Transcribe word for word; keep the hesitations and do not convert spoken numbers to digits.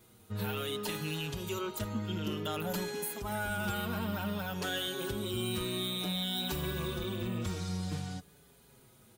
hơi chừng vô chất đó là lúc xa mây